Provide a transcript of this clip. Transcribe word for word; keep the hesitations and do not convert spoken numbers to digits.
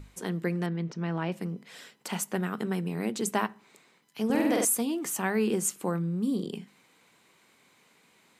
and bring them into my life and test them out in my marriage, is that I learned that saying sorry is for me.